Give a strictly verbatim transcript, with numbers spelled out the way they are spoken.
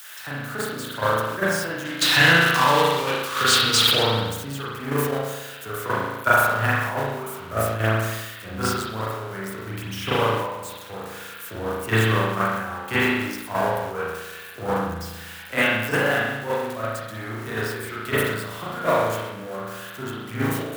ten Christmas cards. We're going to send you ten olive wood Christmas ornaments. These are beautiful. They're from Bethlehem, olive wood from Bethlehem. And this is one of the ways that we can show our love and support for Israel right now, getting these olive wood ornaments. And then what we'd like to do is, if your gift is one hundred dollars or more, there's a beautiful